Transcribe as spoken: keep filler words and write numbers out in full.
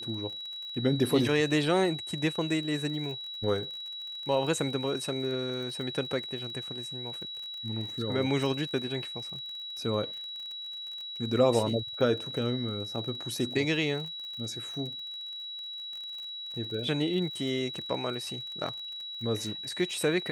tout, genre. Et même des fois... Il des... y a des gens qui défendaient les animaux. Ouais. Bon, en vrai, ça me ça me ça m'étonne pas que des gens défendent les animaux, en fait. Moi non plus. Même aujourd'hui, t'as des gens qui font ça. C'est vrai. Mais de là, avoir si. un avocat et tout, quand même, c'est un peu poussé. C'est aigri, hein. Ouais, c'est fou. Et ben... J'en ai une qui est, qui est pas mal aussi, là. Vas-y. Est-ce que tu savais que